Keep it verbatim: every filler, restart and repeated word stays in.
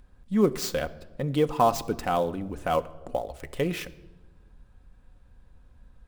You accept and give hospitality without qualification.